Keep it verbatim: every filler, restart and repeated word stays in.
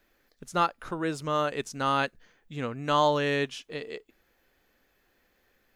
It's not charisma. It's not, you know, knowledge. It,